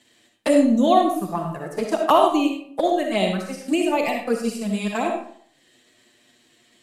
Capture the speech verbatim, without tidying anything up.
enorm veranderd. Weet je, al die ondernemers die zich niet high-end positioneren,